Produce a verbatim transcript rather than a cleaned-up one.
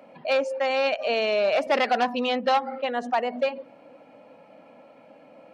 este, eh, este reconocimiento que nos parece